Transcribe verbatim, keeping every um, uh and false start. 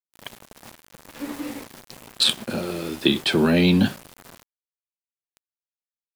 uh, the terrain